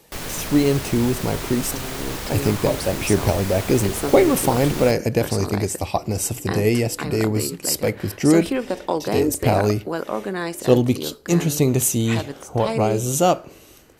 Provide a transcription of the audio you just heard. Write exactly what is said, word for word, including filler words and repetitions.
three and two with my Priest. I think that, that pure Pally deck isn't quite refined, but I, I definitely think it's the hotness of the day. Yesterday was spiked with Druid, today is Pally. So it'll be interesting to see what rises up.